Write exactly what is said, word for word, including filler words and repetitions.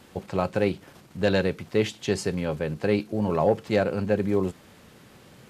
opt la trei. D L R Pitești C S Mioveni trei, unu la opt, iar în derbiul